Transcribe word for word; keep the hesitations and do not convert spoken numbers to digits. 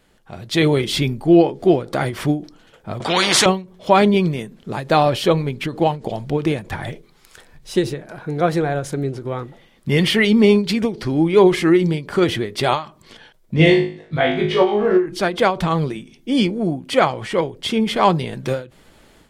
啊，这位姓郭郭大夫，啊，郭医生，欢迎您来到生命之光广播电台。谢谢，很高兴来到生命之光。您是一名基督徒，又是一名科学家。您每个周日在教堂里义务教授青少年的